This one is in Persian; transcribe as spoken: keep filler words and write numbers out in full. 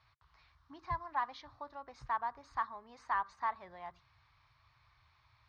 میتوان روش خود را به سبد سهامی سبزتر هدایت کرد.